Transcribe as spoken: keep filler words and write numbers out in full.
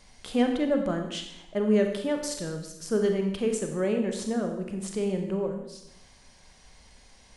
camped in a bunch, and we have camp stoves so that in case of rain or snow, we can stay indoors.